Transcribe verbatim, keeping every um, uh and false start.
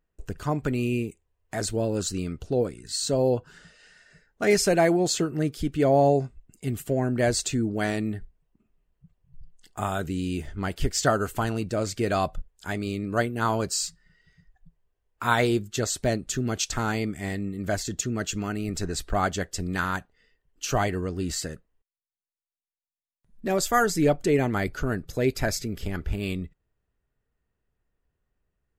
the company as well as the employees. So, like I said, I will certainly keep you all informed as to when uh, the my Kickstarter finally does get up. I mean, right now it's I've just spent too much time and invested too much money into this project to not try to release it. Now, as far as the update on my current playtesting campaign,